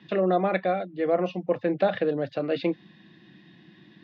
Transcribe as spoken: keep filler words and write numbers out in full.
solo una marca llevarnos un porcentaje del merchandising